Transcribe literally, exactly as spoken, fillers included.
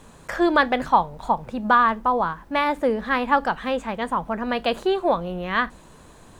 คือมันเป็นของของที่บ้านป่ะวะแม่ซื้อให้เท่ากับให้ใช้กันสองคนทำไมแกขี้ห่วงอย่างเงี้ย